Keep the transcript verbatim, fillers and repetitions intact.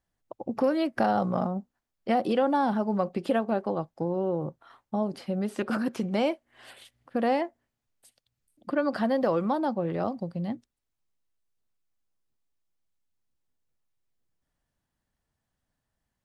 어, 그러니까 막, 야, 일어나 하고 막 비키라고 할 것 같고, 어우, 재밌을 것 같은데? 그래? 그러면 가는데 얼마나 걸려, 거기는?